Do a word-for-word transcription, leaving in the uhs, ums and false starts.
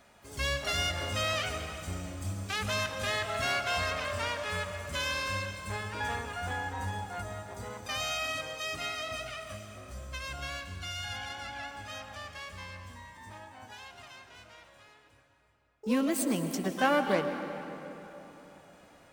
You're listening to The Thoroughbred.